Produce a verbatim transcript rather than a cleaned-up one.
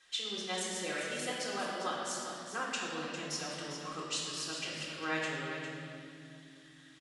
Action was necessary, he said so at once, not troubling himself to approach the subject gradually.